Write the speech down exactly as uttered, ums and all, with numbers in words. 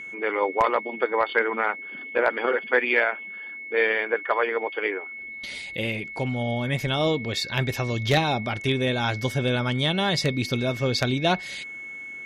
de lo cual apunta que va a ser una de las mejores ferias de, del caballo que hemos tenido. Eh, como he mencionado, pues ha empezado ya a partir de las doce de la mañana ese pistoletazo de salida.